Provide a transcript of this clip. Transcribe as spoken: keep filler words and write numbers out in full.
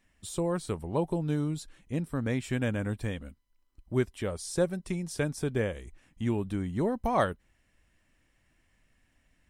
source of local news, information, and entertainment. With just seventeen cents a day, you will do your part